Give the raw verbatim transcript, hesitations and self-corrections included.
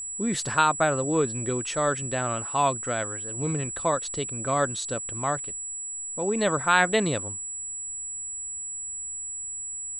We used to hop out of the woods and go charging down on hog drivers and women in carts taking garden stuff to market. But we never hived any of them.